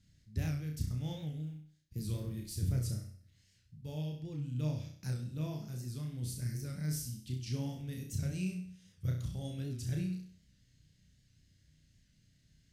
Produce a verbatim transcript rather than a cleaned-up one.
در تمام هزار و یک صفتن. باب الله، الله عزیزان مستحضر هستی که جامع ترین و کامل ترین